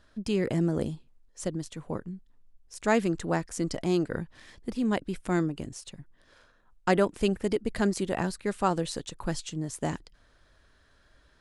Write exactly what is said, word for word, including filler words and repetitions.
"Dear Emily," said Mister Wharton, striving to wax into anger, that he might be firm against her, "I don't think that it becomes you to ask your father such a question as that.